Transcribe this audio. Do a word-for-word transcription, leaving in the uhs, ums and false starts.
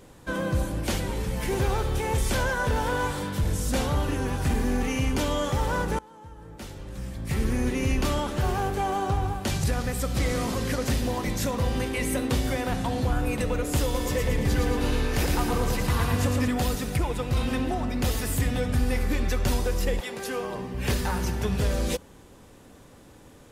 잠에서 깨어 헝클어진 머리처럼 내 일상도 꽤나 엉망이 돼버렸어. 책임져 아무렇지 않은 척 그리워진 표정도 내 모든 것을 스며든 내 흔적도 다 책임져. 아직도 내